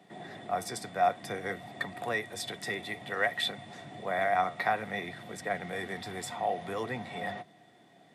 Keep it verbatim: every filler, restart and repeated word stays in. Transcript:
I was just about to complete a strategic direction where our academy was going to move into this whole building here.